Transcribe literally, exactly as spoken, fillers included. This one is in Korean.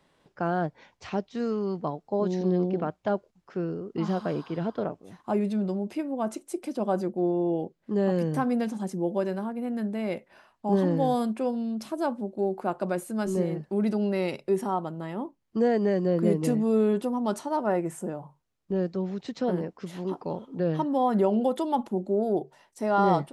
그러니까 자주 먹어주는 게 오, 맞다고 그 의사가 얘기를 아, 하더라고요. 아, 요즘 너무 피부가 칙칙해져가지고, 아, 네, 비타민을 더 다시 먹어야 되나 하긴 했는데, 어, 네, 한번 좀 찾아보고, 그 아까 말씀하신 네, 우리 동네 의사 맞나요? 네, 네, 네, 그 네, 네. 유튜브를 좀 한번 찾아봐야겠어요. 네, 너무 네. 추천해요. 그분 하, 거. 네, 한번 연거 좀만 보고, 제가 네,